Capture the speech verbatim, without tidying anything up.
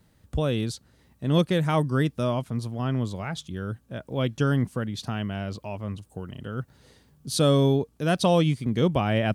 plays. And look at how great the offensive line was last year, like during Freddie's time as offensive coordinator. So that's all you can go by at